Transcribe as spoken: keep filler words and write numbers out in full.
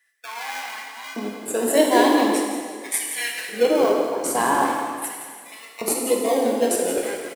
Son seis años. Quiero pasar posible todo un día.